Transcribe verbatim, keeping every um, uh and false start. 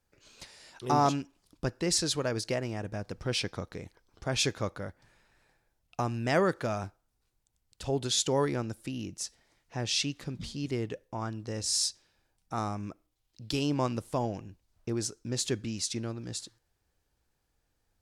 Um, but this is what I was getting at about the pressure cooker. Pressure cooker. America told a story on the feeds how she competed on this um, game on the phone. It was Mister Beast. You know the Mister